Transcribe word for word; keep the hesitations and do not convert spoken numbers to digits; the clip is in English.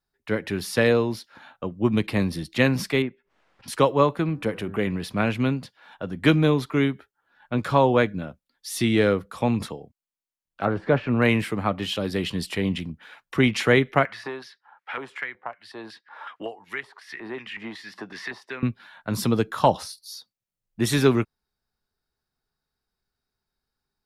Director of Sales at Wood Mackenzie's Genscape, Scott Welcome, Director of Grain Risk Management at the Good Mills Group, and Carl Wegner, C E O of Contour. Our discussion ranged from how digitalization is changing pre-trade practices, post-trade practices, what risks it introduces to the system, and some of the costs. This is a